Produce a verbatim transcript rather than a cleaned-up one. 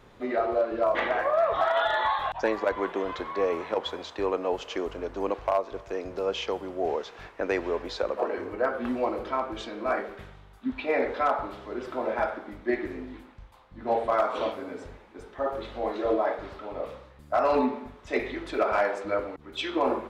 I love y'all back. Things like we're doing today helps instill in those children that doing a positive thing does show rewards, and they will be celebrated. Okay, whatever you want to accomplish in life, you can accomplish, but it's going to have to be bigger than you. You're going to find something that's, that's purposeful in your life that's going to not only take you to the highest level, but you're going to